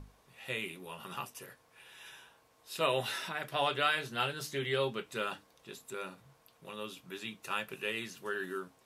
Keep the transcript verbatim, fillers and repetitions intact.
hay while I'm out there. So I apologize, not in the studio, but uh, just uh, one of those busy type of days where you're